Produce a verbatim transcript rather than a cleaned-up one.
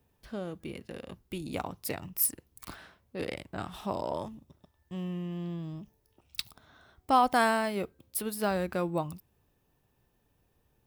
特别的必要这样子。对，然后嗯，不知道大家有知不知道有一个网